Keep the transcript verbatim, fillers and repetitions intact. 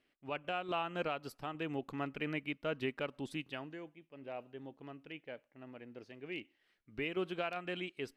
ਵੱਡਾ ਐਲਾਨ ਰਾਜਸਥਾਨ ਦੇ ਮੁੱਖ ਮੰਤਰੀ ਨੇ ਕੀਤਾ। ਜੇਕਰ ਤੁਸੀਂ ਚਾਹੁੰਦੇ ਹੋ ਕਿ ਪੰਜਾਬ ਦੇ ਮੁੱਖ ਮੰਤਰੀ ਕੈਪਟਨ ਅਮਰਿੰਦਰ ਸਿੰਘ ਵੀ ਬੇਰੁਜ਼ਗਾਰਾਂ ਦੇ ਲਈ ਇਸ